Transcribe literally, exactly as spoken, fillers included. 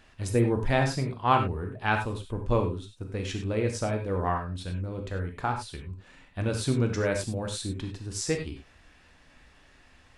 As they were passing onward, Athos proposed that they should lay aside their arms and military costume and assume a dress more suited to the city.